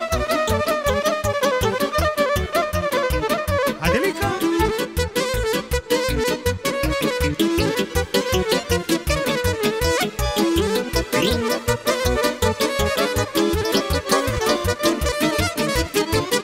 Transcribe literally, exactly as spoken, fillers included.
Adelica!